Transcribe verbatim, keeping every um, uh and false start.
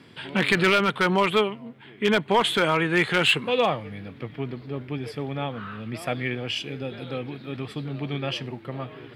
neke dileme koje možda i ne postoje, ali da ih rešimo. Pa da, da bude sve u nama, da mi sami da sudbina bude u našim rukama.